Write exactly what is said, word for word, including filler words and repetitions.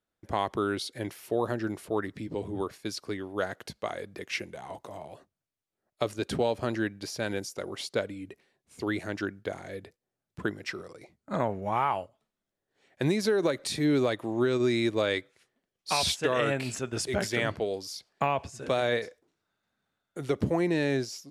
poppers and four hundred forty people who were physically wrecked by addiction to alcohol. Of the twelve hundred descendants that were studied, three hundred died prematurely. Oh, wow. And these are like two like really like opposite stark ends of the spectrum. Examples. Opposite. But ends. The point is,